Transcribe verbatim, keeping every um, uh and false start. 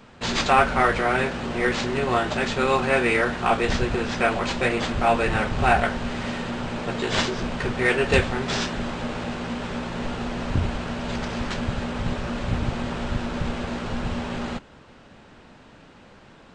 stock hard drive. Here's the new one. It's actually a little heavier, obviously, because it's got more space and probably another platter. But just to compare the difference.